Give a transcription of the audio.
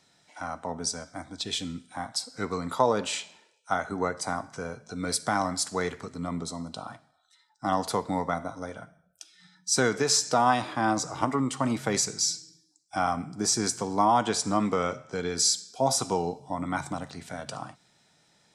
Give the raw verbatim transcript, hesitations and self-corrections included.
Uh, Bob is a mathematician at Oberlin College uh, who worked out the, the most balanced way to put the numbers on the die. And I'll talk more about that later. So this die has one hundred twenty faces. Um, this is the largest number that is possible on a mathematically fair die.